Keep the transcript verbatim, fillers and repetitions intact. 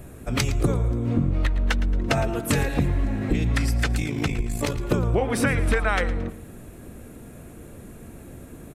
What we saying tonight?